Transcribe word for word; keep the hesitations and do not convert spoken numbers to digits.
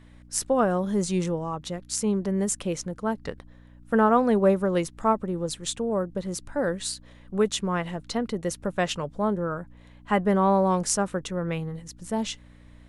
Spoil, his usual object, seemed in this case neglected, for not only Waverley's property was restored, but his purse, which might have tempted this professional plunderer, had been all along suffered to remain in his possession.